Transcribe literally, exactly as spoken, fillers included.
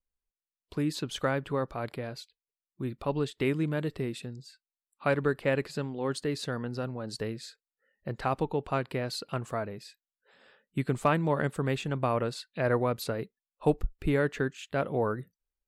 Please subscribe to our podcast. We publish daily meditations, Heidelberg Catechism Lord's Day sermons on Wednesdays, and topical podcasts on Fridays. You can find more information about us at our website, hope p r church dot org,